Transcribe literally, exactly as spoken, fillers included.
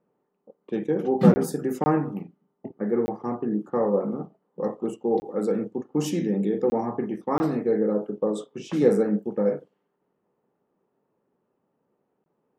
ठीक है, वो पहले से डिफाइंड है। अगर वहाँ पे लिखा हुआ है ना, तो आप उसको एज अ इनपुट खुशी देंगे तो वहाँ पे डिफाइन है कि अगर आपके पास खुशी एज अ इनपुट आए